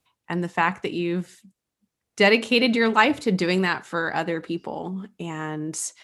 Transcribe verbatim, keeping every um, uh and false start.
and the fact that you've dedicated your life to doing that for other people. And